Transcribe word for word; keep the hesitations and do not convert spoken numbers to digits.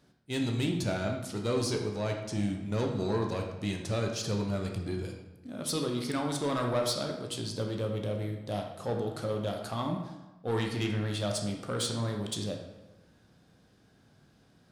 In the meantime, for those that would like to know more, would like to be in touch, tell them how they can do that. Yeah, absolutely. You can always go on our website, which is w w w dot coble co dot com, or you could even reach out to me personally, which is at